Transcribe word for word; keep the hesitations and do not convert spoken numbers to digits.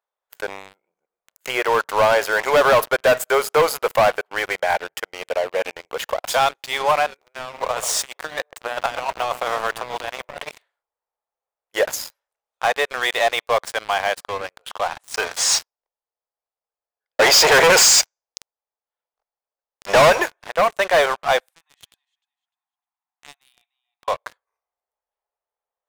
than Theodore Dreiser and whoever else, but that's those those are the five that really mattered to me that I read in English class. John, do you want to know a secret that I don't know if I've ever told anybody? Yes. I didn't read any books in my high school English classes. Are you serious? None? I don't think I, I finished any book.